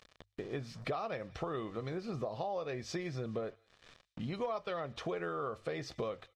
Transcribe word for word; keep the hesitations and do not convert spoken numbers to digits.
it's got to improve. I mean, this is the holiday season, but you go out there on Twitter or Facebook,